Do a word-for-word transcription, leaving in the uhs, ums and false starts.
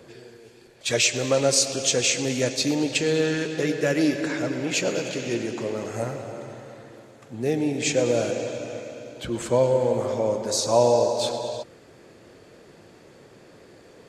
چشم من است و چشم یتیمی که ای دریغ هم می شود که گریه کنم هم نمی شود. طوفان حادثات